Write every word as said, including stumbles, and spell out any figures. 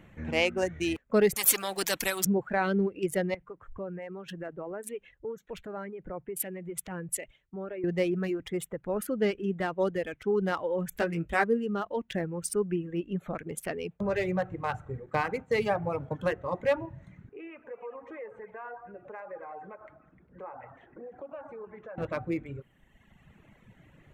pregledi. Korisnici mogu da preuzmu hranu i za nekog ko ne može da dolazi uz poštovanje propisane distance. Moraju da imaju čiste posude i da vode računa o ostalim pravilima o čemu su bili informisani. Moraju imati masku i rukavice, ja moram kompletnu opremu i preporučuje se da prave razmak dva metra. Kod vas je uobičajeno tako i bilo.